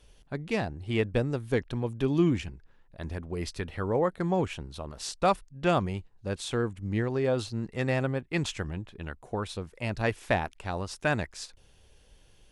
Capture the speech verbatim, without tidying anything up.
Again, he had been the victim of delusion and had wasted heroic emotions on a stuffed dummy that served merely as an inanimate instrument in a course of anti-fat calisthenics.